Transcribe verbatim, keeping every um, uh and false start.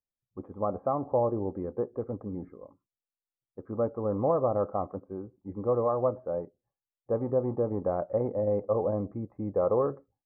which is why the sound quality will be a bit different than usual. If you'd like to learn more about our conferences, you can go to our website, w w w dot a a o m p t dot org,